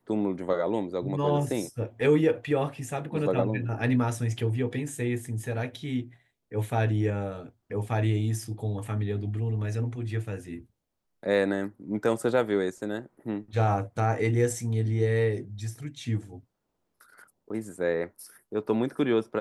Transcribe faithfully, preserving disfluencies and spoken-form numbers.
Túmulo de Vagalumes, alguma coisa assim? Nossa, eu ia. Pior que, sabe Os quando eu tava vendo Vagalumes? animações que eu vi, eu pensei assim, será que eu faria, eu faria isso com a família do Bruno, mas eu não podia fazer. É, né? Então você já viu esse, né? Hum. Já, tá? Ele, assim, ele é destrutivo. Pois é. Eu tô muito curioso